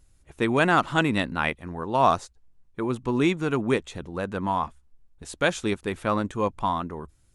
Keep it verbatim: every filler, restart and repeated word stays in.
If they went out hunting at night and were lost, it was believed that a witch had led them off, especially if they fell into a pond or